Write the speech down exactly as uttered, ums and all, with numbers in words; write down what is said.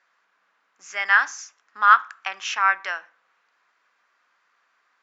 Zenas, Marc and Sharde.